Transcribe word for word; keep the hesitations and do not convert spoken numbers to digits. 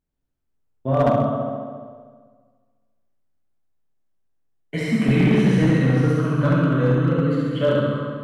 Wow, es increíble esa serie que me estás contando, de verdad no lo había escuchado.